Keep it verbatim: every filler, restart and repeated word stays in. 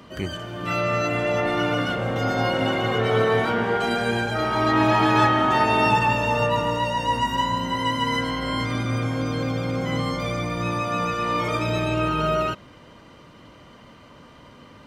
Pinta.